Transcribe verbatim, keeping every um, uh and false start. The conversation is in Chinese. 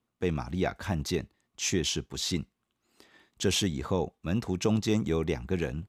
被玛利亚看见，却是不信。这事以后，门徒中间有两个人